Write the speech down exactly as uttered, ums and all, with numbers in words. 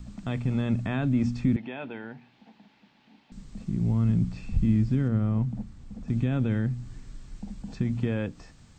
I can then add these two together, T one and T zero together, to get